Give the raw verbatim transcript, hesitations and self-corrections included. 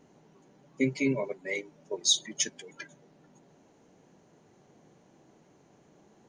Thinking of a name for his future daughter.